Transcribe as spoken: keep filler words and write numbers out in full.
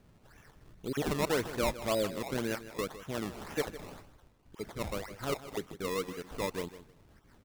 We have another shop called Internet for twenty-six, which offers house capability of struggling.